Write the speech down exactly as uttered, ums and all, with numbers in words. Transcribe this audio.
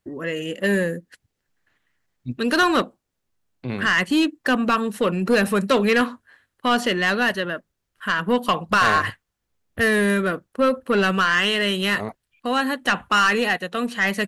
อะไรอย่างเงี้ยเออมันก็ต้องแบบอืมหาที่กำบังฝนเผื่อฝนตกนี่เนาะพอเสร็จแล้วก็อาจจะแบบหาพวกของป่าอ่าเออแบบพวกผลไม้อะไรอย่างเงี้ยอ่าเพราะว่าถ้าจับปลานี่อาจจะต้องใช้ส